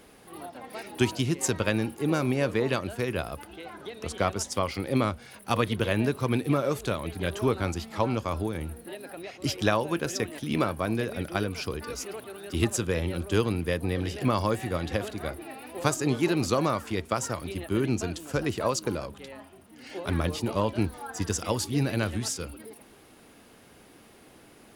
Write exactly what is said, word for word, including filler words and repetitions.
Durch die Hitze brennen immer mehr Wälder und Felder ab. Das gab es zwar schon immer, aber die Brände kommen immer öfter und die Natur kann sich kaum noch erholen. Ich glaube, dass der Klimawandel an allem schuld ist. Die Hitzewellen und Dürren werden nämlich immer häufiger und heftiger. Fast in jedem Sommer fehlt Wasser und die Böden sind völlig ausgelaugt. An manchen Orten sieht es aus wie in einer Wüste.